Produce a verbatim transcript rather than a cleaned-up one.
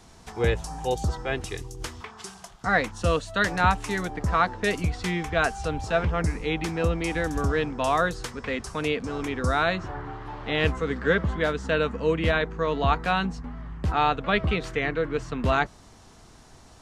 with full suspension. Alright, so starting off here with the cockpit, you can see we've got some seven hundred eighty millimeter Marin bars with a twenty-eight millimeter rise. And for the grips, we have a set of O D I Pro lock-ons. Uh, the bike came standard with some black